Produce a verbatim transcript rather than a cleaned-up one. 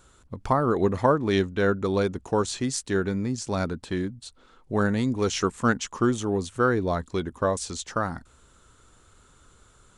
A pirate would hardly have dared to lay the course he steered in these latitudes, where an English or French cruiser was very likely to cross his track.